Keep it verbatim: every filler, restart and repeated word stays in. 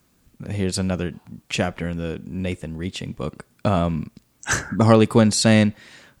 here's another chapter in the Nathan Reaching book. Um, Harley Quinn's saying,